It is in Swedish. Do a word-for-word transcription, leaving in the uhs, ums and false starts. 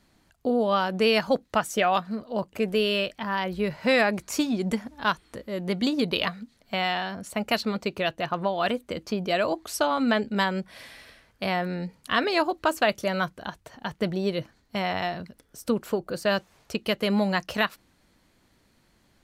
Och det hoppas jag, och det är ju hög tid att det blir det. Eh, sen kanske man tycker att det har varit det tidigare också, men, men, eh, nej, men jag hoppas verkligen att, att, att det blir eh, stort fokus. Jag tycker att det är många kraft